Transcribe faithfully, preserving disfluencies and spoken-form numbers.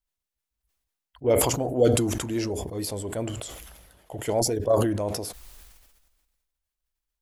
Ouais, franchement, ouais, de ouf, tous les jours. Ah oui, sans aucun doute. Concurrence, elle est pas rude, hein, attention.